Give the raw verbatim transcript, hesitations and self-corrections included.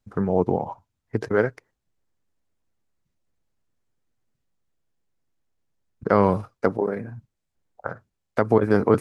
في الموضوع. خدت بالك؟ اه طب و... طب وإذا قلت